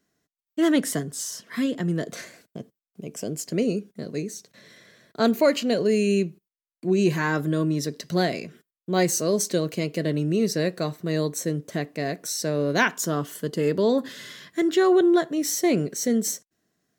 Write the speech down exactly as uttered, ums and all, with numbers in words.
Yeah, that makes sense, right? I mean, that, that makes sense to me, at least. Unfortunately, we have no music to play. Lysol still can't get any music off my old Syntec X, so that's off the table. And Joe wouldn't let me sing, since